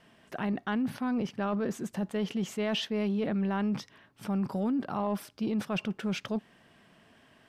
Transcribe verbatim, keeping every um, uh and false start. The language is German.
ein Anfang. Ich glaube, es ist tatsächlich sehr schwer, hier im Land von Grund auf die Infrastruktur strukturiert